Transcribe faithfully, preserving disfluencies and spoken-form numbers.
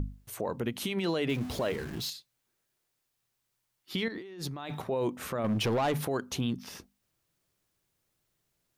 before, but accumulating players. Here is my quote from July fourteenth,